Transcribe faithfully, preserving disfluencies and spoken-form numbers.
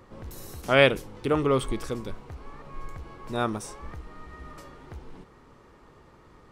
A ver, quiero un glow squid, gente. Nada más.